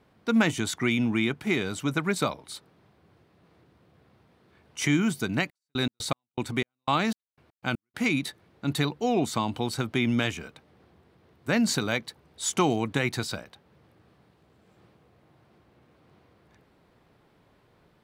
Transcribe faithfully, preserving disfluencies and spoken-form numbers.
the measure screen reappears with the results. Choose the next cylinder sample to be analysed and repeat until all samples have been measured. Then select Store Dataset.